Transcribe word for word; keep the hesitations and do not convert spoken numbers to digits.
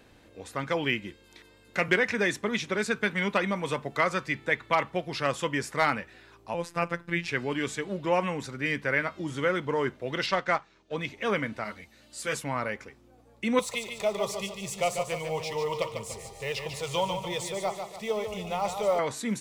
ostanka u ligi. Kad bi rekli da iz prvih četrdeset pet minuta imamo za pokazati tek par pokušaja s obje strane, a ostatak priče vodio se uglavnom u sredini terena uz velik broj pogrešaka, onih elementarnih, sve smo vam rekli. Imotski kadrovski iskasatelj u oči ove utakmice. Teškom sezonom prije svega htio je i nastojao svim